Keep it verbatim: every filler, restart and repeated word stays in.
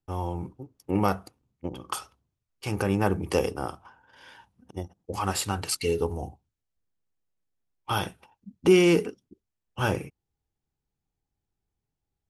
あの、まあ、か喧嘩になるみたいな、ね、お話なんですけれども。はい。で、はい。